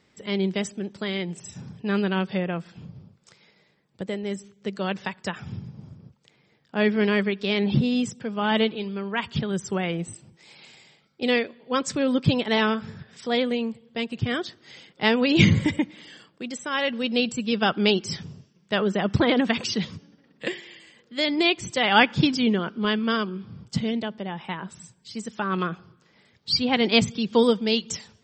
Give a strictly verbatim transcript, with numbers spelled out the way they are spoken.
and investment plans, none that I've heard of. But then there's the God factor. Over and over again, he's provided in miraculous ways. You know, once we were looking at our flailing bank account and we we decided we'd need to give up meat. That was our plan of action. The next day, I kid you not, my mum turned up at our house. She's a farmer. She had an esky full of meat